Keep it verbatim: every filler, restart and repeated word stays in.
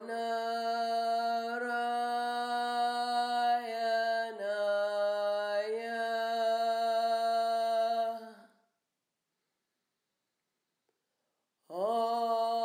Narayanaya Om